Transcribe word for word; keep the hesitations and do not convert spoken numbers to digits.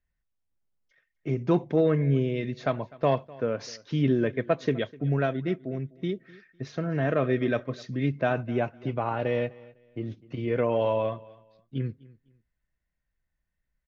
E dopo ogni, diciamo, tot skill che facevi, accumulavi dei punti e se non erro avevi la possibilità di attivare il tiro in